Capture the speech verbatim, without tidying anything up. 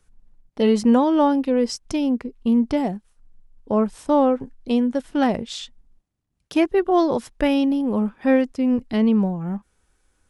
There is no longer a sting in death, or thorn in the flesh, capable of paining or hurting any more.